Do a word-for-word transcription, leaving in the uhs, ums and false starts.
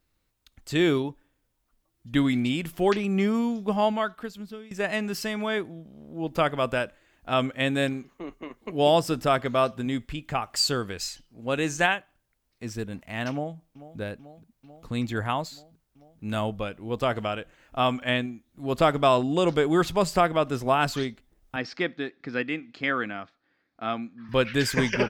Two, do we need forty new Hallmark Christmas movies that end the same way? We'll talk about that. Um, and then we'll also talk about the new Peacock service. What is that? Is it an animal that cleans your house? No, but we'll talk about it. Um, and we'll talk about a little bit. We were supposed to talk about this last week. I skipped it because I didn't care enough. Um, but this week we'll